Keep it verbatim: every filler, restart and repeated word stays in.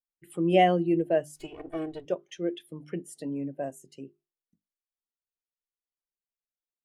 from Yale University and earned a doctorate from Princeton University.